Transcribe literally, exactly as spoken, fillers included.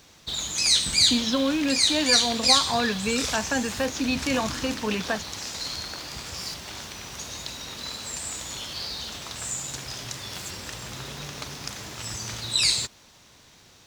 Ils ont eu le siège avant droit enlevé afin de faciliter l'entrée pour les passagers.